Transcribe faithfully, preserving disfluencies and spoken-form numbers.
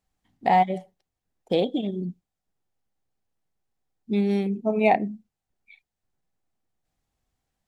Đây, thế thì ừ, công nhận.